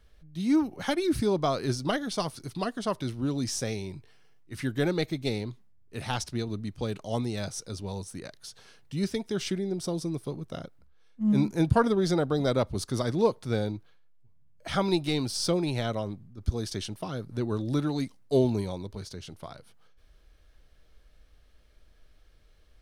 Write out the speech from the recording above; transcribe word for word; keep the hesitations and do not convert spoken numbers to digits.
Do you, how do you feel about, is Microsoft, if Microsoft is really saying, if you're going to make a game, it has to be able to be played on the S as well as the X. Do you think they're shooting themselves in the foot with that? Mm. And and part of the reason I bring that up was because I looked then how many games Sony had on the PlayStation five that were literally only on the PlayStation five.